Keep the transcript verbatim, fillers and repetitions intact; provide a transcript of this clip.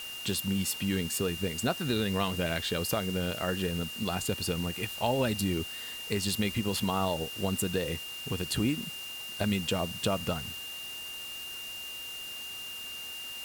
just me spewing silly things. Not that there's anything wrong with that, actually. I was talking to R J in the last episode. I'm like, if all I do is just make people smile once a day with a tweet, I mean, job job done.